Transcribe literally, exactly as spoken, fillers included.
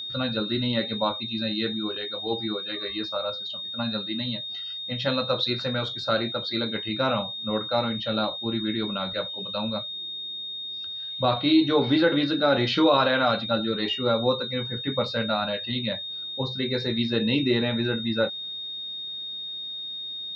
इतना जल्दी नहीं है कि बाकी चीज़ें ये भी हो जाएगा वो भी हो जाएगा, ये सारा सिस्टम इतना जल्दी नहीं है। इंशाल्लाह तफसील से मैं उसकी सारी तफसील इकट्ठी कर रहा हूँ, नोट कर रहा हूँ, इंशाल्लाह पूरी वीडियो बना के आपको बताऊँगा। बाकी जो विजिट वीज़ा का रेशियो आ रहा है ना, आजकल जो रेशियो है वो तकरीबन फिफ्टी परसेंट आ रहा है, ठीक है। उस तरीके से वीज़े नहीं दे रहे हैं विजिट वीज़ा